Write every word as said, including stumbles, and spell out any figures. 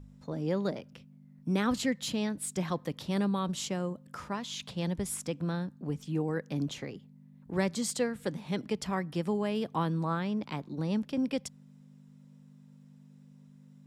play a lick. Now's your chance to help the Canna Mom Show crush cannabis stigma with your entry. Register for the Hemp Guitar giveaway online at Lambkin Guitar.